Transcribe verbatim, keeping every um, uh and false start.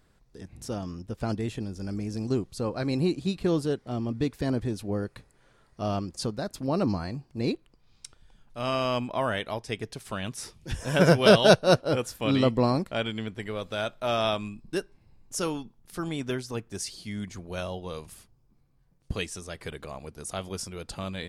it's um, the foundation is an amazing loop. So, I mean, he, he kills it. I'm a big fan of his work. Um, so that's one of mine. Nate? Um, all right, I'll take it to France as well. That's funny. LeBlanc. I didn't even think about that. Um, th- so for me, there's like this huge well of places I could have gone with this. I've listened to a ton of